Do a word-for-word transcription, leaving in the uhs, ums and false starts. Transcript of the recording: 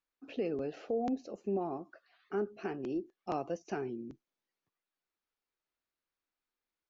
Non-plural forms of mark and penny are the same.